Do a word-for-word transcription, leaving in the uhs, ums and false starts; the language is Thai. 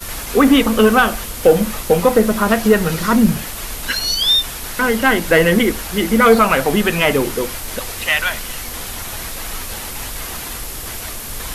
อุ้ยพี่บังเอิญมากผมผมก็เป็นสภานักเรียนเหมือนกันใช่ใช่ไหนไหนพี่พี่พี่เล่าให้ฟังหน่อยของพี่เป็นไงเดี๋ยวเดี๋ยวแชร์ด้วย